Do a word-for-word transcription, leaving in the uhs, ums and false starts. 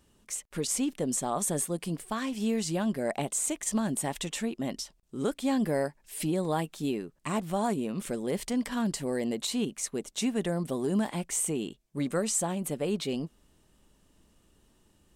perceived themselves as looking five years younger at six months after treatment. Look younger, feel like you. Add volume for lift and contour in the cheeks with Juvederm Voluma X C. Reverse signs of aging.